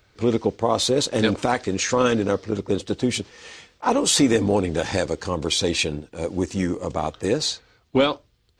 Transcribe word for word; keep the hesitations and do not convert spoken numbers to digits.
political process and, yep. in fact, enshrined in our political institution. I don't see them wanting to have a conversation uh, with you about this. Well,